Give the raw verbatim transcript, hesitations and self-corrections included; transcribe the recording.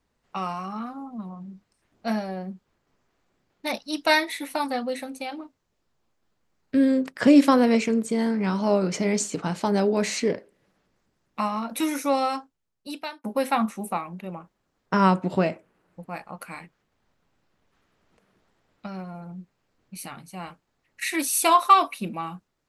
啊，嗯，那一般是放在卫生间吗？嗯，可以放在卫生间，然后有些人喜欢放在卧室。啊，就是说一般不会放厨房，对吗？啊，不会。不会，OK。嗯，你想一下，是消耗品吗？